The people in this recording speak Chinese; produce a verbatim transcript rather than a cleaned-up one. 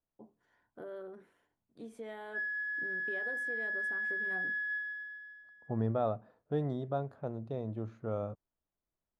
呃，一些嗯别的系列的丧尸片。我明白了，所以你一般看的电影就是